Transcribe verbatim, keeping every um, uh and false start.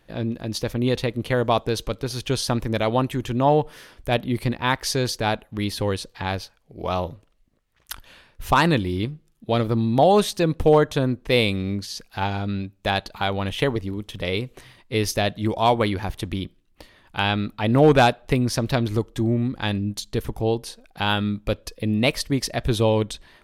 and, and Stephanie are taking care about this, but this is just something that I want you to know, that you can access that resource as well. Finally, one of the most important things um, that I want to share with you today is that you are where you have to be. Um, I know that things sometimes look doom and difficult, um, but in next week's episode,